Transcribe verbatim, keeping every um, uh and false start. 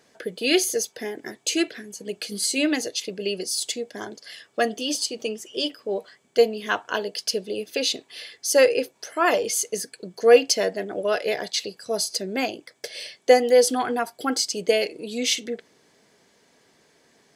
produce this pen at two pounds and the consumers actually believe it's two pounds, when these two things equal, then you have allocatively efficient. So if price is greater than what it actually costs to make, then there's not enough quantity there. You should be